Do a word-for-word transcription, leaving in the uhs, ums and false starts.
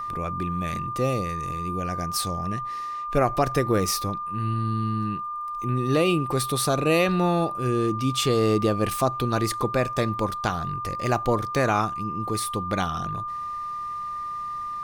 probabilmente, di quella canzone. Però a parte questo, mh, lei in questo Sanremo eh, dice di aver fatto una riscoperta importante e la porterà in, in questo brano.